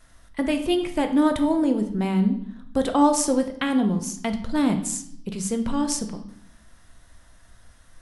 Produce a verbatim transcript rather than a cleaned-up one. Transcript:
And they think that not only with man, but also with animals and plants, it is impossible.